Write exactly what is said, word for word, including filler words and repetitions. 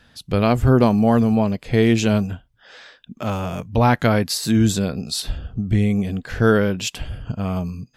But I've heard on more than one occasion uh, black-eyed Susans being encouraged um,